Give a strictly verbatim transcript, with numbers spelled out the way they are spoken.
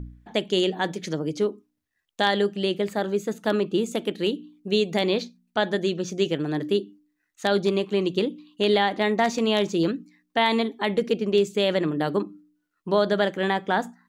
തെക്കയിൽ അധ്യക്ഷത വഹിച്ചു. Taluk legal services committee secretary V Dhanesh പദ്ധതി വിശദീകരണം നടത്തി. സൗജന്യ ക്ലിനിക്കിൽ എല്ലാ രണ്ടാം ശനിയാഴ്ചയും പാനൽ അഡ്വക്കേറ്റിന്റെ സേവനമുണ്ടാകും. ബോധവൽക്കരണ ക്ലാസ്